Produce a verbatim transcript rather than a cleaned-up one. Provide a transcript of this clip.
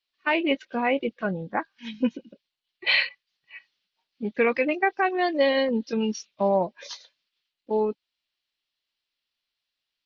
하이리스크 하이리턴인가? 그렇게 생각하면은 좀, 어, 뭐,